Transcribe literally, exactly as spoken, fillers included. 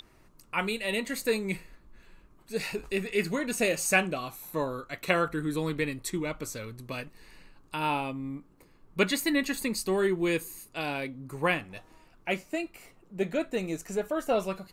I mean, an interesting... It's weird to say a send-off for a character who's only been in two episodes, but... Um, but just an interesting story with uh, Gren. I think the good thing is, because at first I was like, okay,